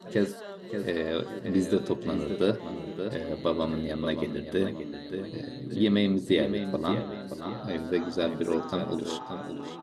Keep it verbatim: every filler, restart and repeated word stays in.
Herkes e, bizde toplanırdı. E, babamın yanına gelirdi. E, yemeğimizi yerdik falan. Evde güzel bir ortam oluştu.